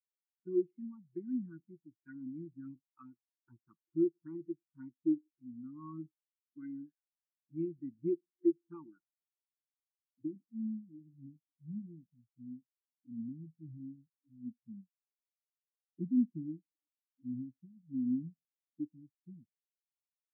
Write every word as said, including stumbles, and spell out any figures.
So she was very happy to start a new job as, as a private practice in North Square near the Duke Street Tower. Bethany was not moving to her and more to her writing. Even so, in her third morning, she felt sick.